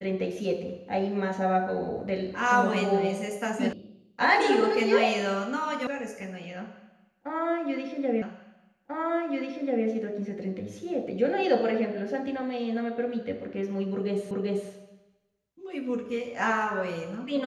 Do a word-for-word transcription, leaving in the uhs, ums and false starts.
treinta y siete, ahí más abajo del Ah, bueno, ese como está cer sí. Ah, ¿ya lo digo que no he conocías? ido. No, yo es que no he ido. Ay, yo dije ya había ay, yo dije ya había sido a quince treinta y siete. Yo no he ido, por ejemplo, Santi no me no me permite porque es muy burgués burgués. Muy burgue ah, bueno. Sí,